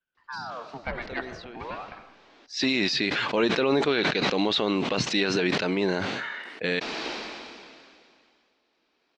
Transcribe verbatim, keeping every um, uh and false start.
Yo también soy. Sí, sí. Ahorita lo único que, que tomo son pastillas de vitamina. Eh,